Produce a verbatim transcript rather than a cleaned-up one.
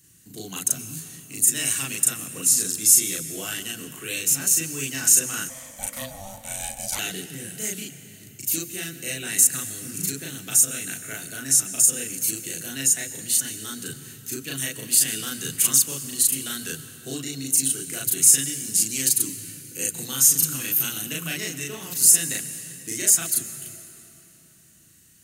Matter. It's not how many times politicians be say a boy and no craze. I say, we now say, man, started. Debbie, Ethiopian Airlines come home, Ethiopian ambassador in Accra, Ghana's ambassador in Ethiopia, Ghana's High Commissioner in London, Ethiopian High Commissioner in London, Transport Ministry in London, holding meetings with Gatwick, sending engineers to uh, Kumasi to come and find. And then by then, they don't have to send them. They just have to